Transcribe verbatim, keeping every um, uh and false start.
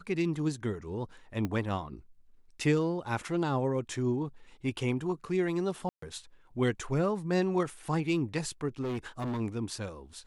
it into his girdle and went on, till, after an hour or two, he came to a clearing in the forest, where twelve men were fighting desperately among themselves.